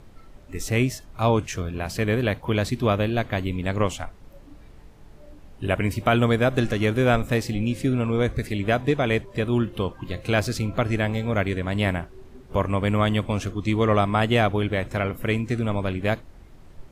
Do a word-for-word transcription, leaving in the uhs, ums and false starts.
de seis a ocho en la sede de la escuela situada en la calle Milagrosa. La principal novedad del taller de danza es el inicio de una nueva especialidad de ballet de adultos, cuyas clases se impartirán en horario de mañana. Por noveno año consecutivo, Lola Maya vuelve a estar al frente de una modalidad